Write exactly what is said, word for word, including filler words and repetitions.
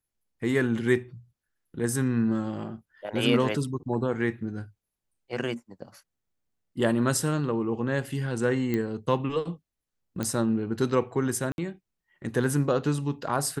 هي الريتم. لازم آه، يعني لازم ايه اللي هو الريتم؟ تظبط موضوع الريتم ده. ايه الريتم ده اصلا؟ يعني مثلا لو الأغنية فيها زي طبلة مثلا بتضرب كل ثانية، انت لازم بقى تظبط عزف